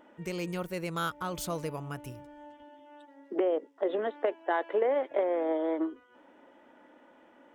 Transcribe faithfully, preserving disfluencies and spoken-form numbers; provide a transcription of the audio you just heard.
de l'Enyor de demà al Sol de bon matí? Bé, és un espectacle eh,